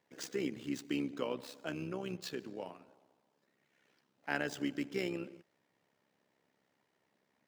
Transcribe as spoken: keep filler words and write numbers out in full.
sixteen, he's been God's anointed one. And as we begin